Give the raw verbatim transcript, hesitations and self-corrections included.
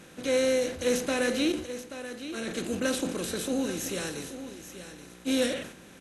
que estar allí para que cumplan sus procesos judiciales. Y